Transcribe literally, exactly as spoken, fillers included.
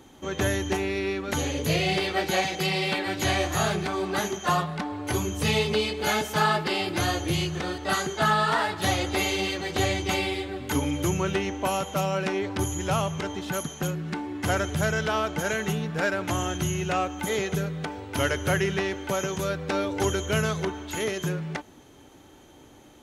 जय देव जय देव जय देव जय हनुमंता तुमचे नी प्रसादे नभिकृतांता जय देव जय देव दुमदुमली पाताळे उठिला प्रतिशब्द थरथरला धरणी धर्मानीला खेद कडकडीले पर्वत उडगण उच्छेद